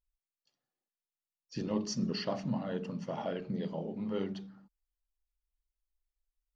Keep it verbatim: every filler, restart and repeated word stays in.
Sie nutzen Beschaffenheit und Verhalten ihrer Umwelt